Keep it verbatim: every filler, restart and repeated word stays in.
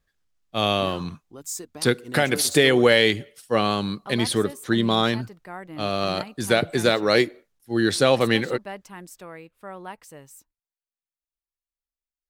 um, let's sit back to kind of stay away from Alexis, any sort of pre-mine. Uh, is that is that right for yourself? I mean, bedtime story for Alexis.